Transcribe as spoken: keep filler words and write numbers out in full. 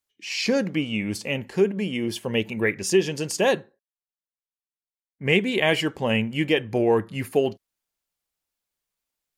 should be used and could be used for making great decisions instead. Maybe as you're playing, you get bored, you fold